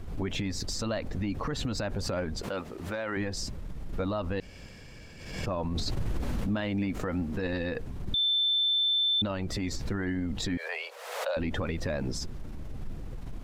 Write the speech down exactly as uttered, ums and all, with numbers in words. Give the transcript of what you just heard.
which is select the Christmas episodes of various beloved sitcoms, mainly from the nineties through to the early twenty tens.